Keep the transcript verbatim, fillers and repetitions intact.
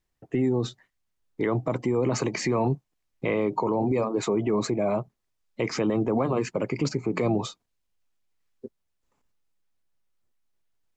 partidos. Ir a un partido de la selección eh, Colombia, donde soy yo, será excelente. Bueno, espera que clasifiquemos.